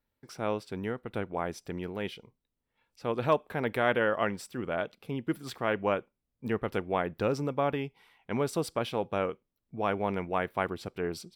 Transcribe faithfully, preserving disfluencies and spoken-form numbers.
Exiles to neuropeptide-wide stimulation. So to help kind of guide our audience through that, can you briefly describe what neuropeptide Y does in the body, and what's so special about Y one and Y five receptors